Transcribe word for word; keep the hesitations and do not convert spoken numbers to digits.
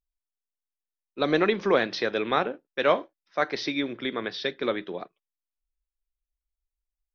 La menor influència del mar, però, fa que sigui un clima més sec que l'habitual.